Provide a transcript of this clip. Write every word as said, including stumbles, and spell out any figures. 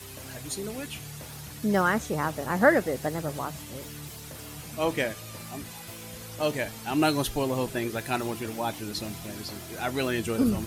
Have you seen The Witch? No, I actually haven't. I heard of it, but never watched it. Okay. I'm, okay. I'm not going to spoil the whole thing because I kind of want you to watch it at some point. Is, I really enjoyed the film.